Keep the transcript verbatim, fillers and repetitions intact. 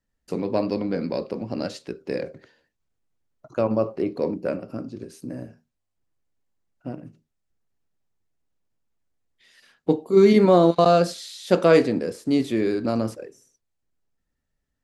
そのバンドのメンバーとも話してて、頑張っていこうみたいな感じですね。はい。僕、今は社会人です。にじゅうななさいです。